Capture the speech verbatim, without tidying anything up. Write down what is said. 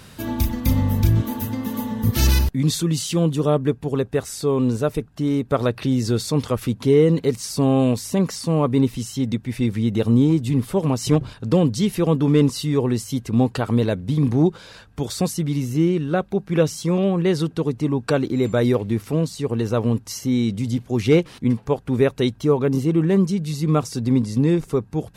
Une solution durable pour les personnes affectées par la crise centrafricaine. Elles sont cinq cents à bénéficier depuis février dernier d'une formation dans différents domaines sur le site Mont Carmel à Bimbo pour sensibiliser la population, les autorités locales et les bailleurs de fonds sur les avancées du dit projet. Une porte ouverte a été organisée le lundi dix-huit mars deux mille dix-neuf pour